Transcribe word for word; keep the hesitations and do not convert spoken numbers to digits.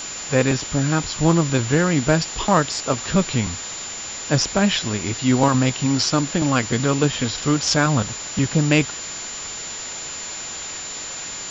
That is perhaps one of the very best parts of cooking. Especially if you are making something like a delicious fruit salad, you can make